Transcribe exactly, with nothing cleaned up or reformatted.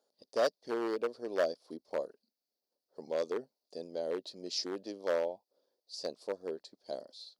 At that period of her life we parted. Her mother, then married to Monsieur Duval, sent for her to Paris.